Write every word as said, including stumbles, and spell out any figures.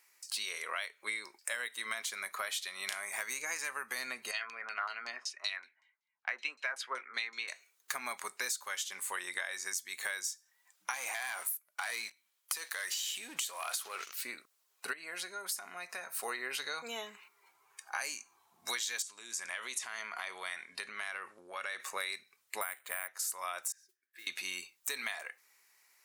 G A, right? We Eric, you mentioned the question, you know, have you guys ever been a Gambling Anonymous? And I think that's what made me come up with this question for you guys, is because I have. I took a huge loss, what, a few, three years ago, something like that? Four years ago? Yeah. I was just losing every time I went. Didn't matter what I played, blackjack, slots, B P, didn't matter.